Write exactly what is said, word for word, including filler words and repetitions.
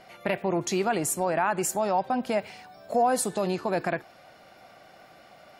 preporučivali svoj rad i svoje opanke, koje su to njihove karakteristike.